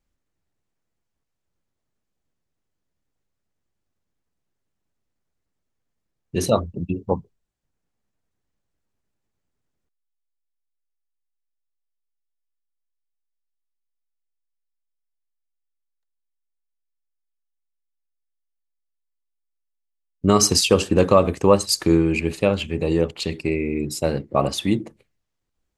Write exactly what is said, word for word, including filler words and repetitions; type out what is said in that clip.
C'est ça. Non, c'est sûr, je suis d'accord avec toi, c'est ce que je vais faire. Je vais d'ailleurs checker ça par la suite.